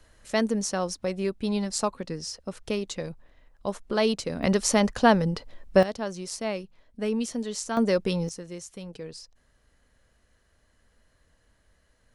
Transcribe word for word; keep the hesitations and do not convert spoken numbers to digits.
defend themselves by the opinion of Socrates, of Cato, of Plato, and of Saint Clement, but, as you say, they misunderstand the opinions of these thinkers.